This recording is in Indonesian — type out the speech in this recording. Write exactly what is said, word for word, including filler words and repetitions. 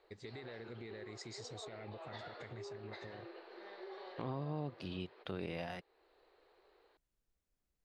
Jadi dari lebih dari sisi sosial bukan ke teknisnya gitu. Oh gitu ya.